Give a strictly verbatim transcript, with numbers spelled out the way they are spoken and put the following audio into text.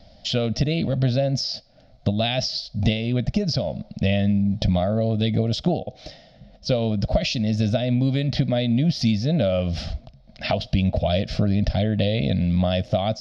So today represents the last day with the kids home, and tomorrow they go to school. So the question is, as I move into my new season of house being quiet for the entire day and my thoughts